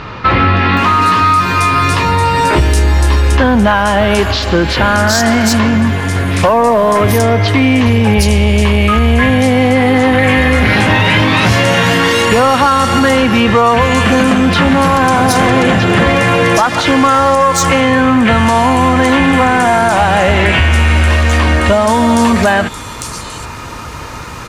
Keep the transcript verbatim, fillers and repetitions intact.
The night's the time for all your tears. Your heart may be broken tonight, but tomorrow in the morning light, don't let